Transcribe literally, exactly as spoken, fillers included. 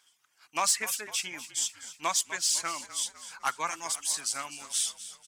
Nós refletimos, nós pensamos, agora nós precisamos